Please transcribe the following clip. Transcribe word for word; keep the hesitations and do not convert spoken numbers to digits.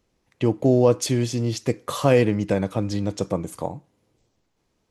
旅行は中止にして帰るみたいな感じになっちゃったんですか？